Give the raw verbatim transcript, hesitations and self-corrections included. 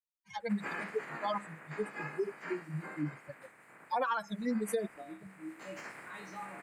حاجه من الحاجات اللي بتعرف تضيف الورك فلو دي في الاستخدام. انا على سبيل المثال عايز اعرف